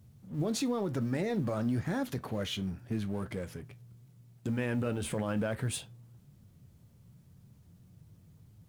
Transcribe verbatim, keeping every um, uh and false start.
Once you went with the man bun, you have to question his work ethic. The man bun is for linebackers?